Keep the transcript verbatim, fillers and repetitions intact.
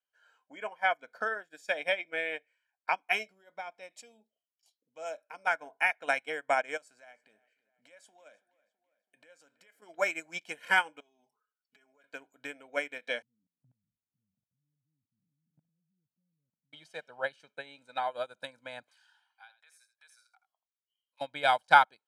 We don't have the courage to say, hey, man, I'm angry about that too, but I'm not going to act like everybody else is acting. Guess what? There's a different way that we can handle than, what the, than the way that they're. You said the racial things and all the other things, man. Uh, this is this is gonna be off topic,